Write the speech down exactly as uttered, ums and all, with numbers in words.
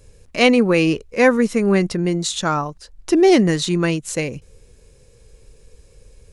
Anyway, everything went to Min's child. To Min, as you might say.